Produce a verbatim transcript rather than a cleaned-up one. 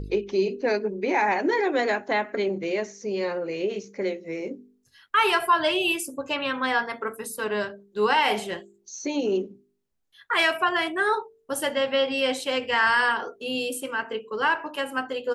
E que Biá, não era melhor até aprender assim a ler e escrever? Aí eu falei isso, porque minha mãe ela não é professora do EJA. Sim. Aí eu falei, não, você deveria chegar e se matricular, porque as matrículas